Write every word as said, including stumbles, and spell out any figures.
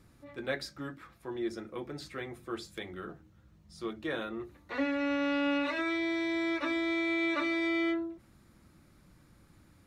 The next group for me is an open string first finger. So again,